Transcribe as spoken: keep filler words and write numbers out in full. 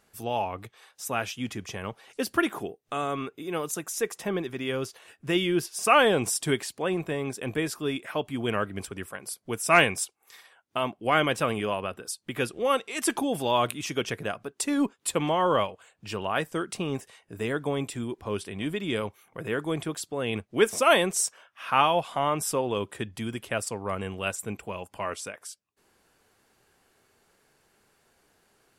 vlog slash YouTube channel is pretty cool. Um, you know, it's like six, ten minute videos. They use science to explain things and basically help you win arguments with your friends with science. Um, why am I telling you all about this? Because one, it's a cool vlog. You should go check it out. But two, tomorrow, July thirteenth, they are going to post a new video where they are going to explain with science how Han Solo could do the Kessel Run in less than twelve parsecs.